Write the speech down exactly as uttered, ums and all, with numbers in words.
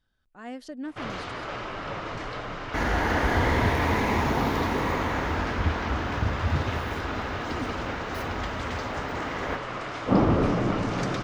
I have said nothing, Mister